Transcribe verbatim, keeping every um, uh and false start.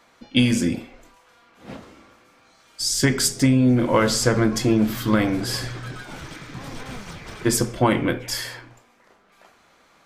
Easy. sixteen or seventeen flings. Disappointment.